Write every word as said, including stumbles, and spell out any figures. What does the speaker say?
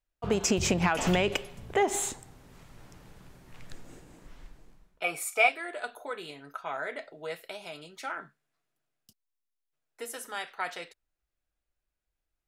I'll be teaching how to make this. A staggered accordion card with a hanging charm. This is my project